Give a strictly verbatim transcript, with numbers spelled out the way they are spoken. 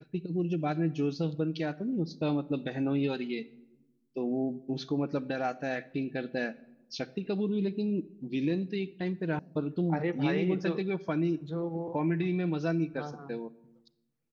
शक्ति कपूर जो बाद में जोसेफ बन के आता नहीं, उसका मतलब बहनोई और ये, तो वो उसको मतलब डराता है, एक्टिंग करता है। शक्ति कपूर भी लेकिन विलेन तो एक टाइम पे रहा, पर तुम अरे ये नहीं भाई बोल जो सकते कि वो फनी जो वो, कॉमेडी में मजा नहीं कर हाँ सकते हाँ, वो।